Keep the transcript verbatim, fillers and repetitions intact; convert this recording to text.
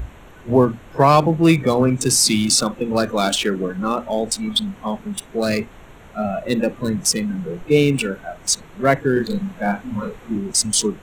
we're probably going to see something like last year where not all teams in the conference play uh, end up playing the same number of games or have the same records, and that might create some sort of